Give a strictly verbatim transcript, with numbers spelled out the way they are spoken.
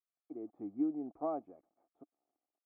to union projects.